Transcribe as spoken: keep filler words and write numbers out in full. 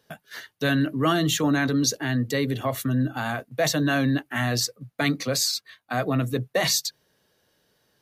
than Ryan Sean Adams and David Hoffman, uh, better known as Bankless, uh, one of the best